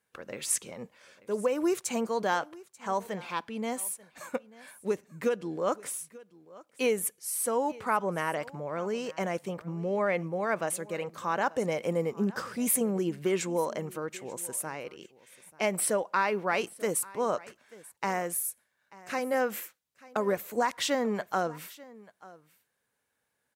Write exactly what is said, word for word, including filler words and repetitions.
for their skin. The way we've tangled up health and happiness with good looks is so problematic morally, and I think more and more of us are getting caught up in it in an increasingly visual and virtual society. And so I write this book as kind of a reflection of